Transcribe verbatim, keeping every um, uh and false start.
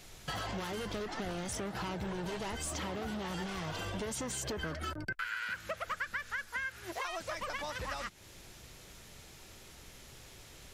Why would they play a so-called movie that's titled Mad Mad? This is stupid. How was I supposed to know?